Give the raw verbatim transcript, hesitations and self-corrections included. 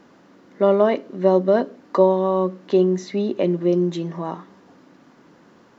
Lloyd Valberg Goh Keng Swee and Wen Jinhua